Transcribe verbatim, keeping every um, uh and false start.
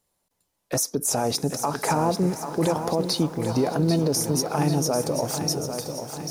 Es bezeichnet Arkaden oder Portiken, die an mindestens einer Seite offen sind.